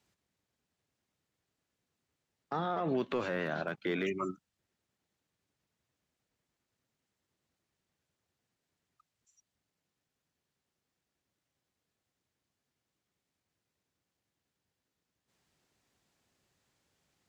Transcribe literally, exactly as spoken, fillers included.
हाँ, वो तो है यार अकेले मल